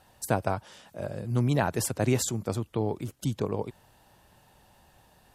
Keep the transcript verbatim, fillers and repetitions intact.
è stata eh, nominata, è stata riassunta sotto il titolo